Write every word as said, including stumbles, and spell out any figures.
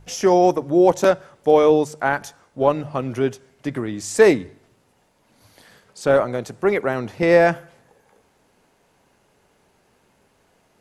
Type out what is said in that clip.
sure that water boils at one hundred degrees C. So I'm going to bring it round here.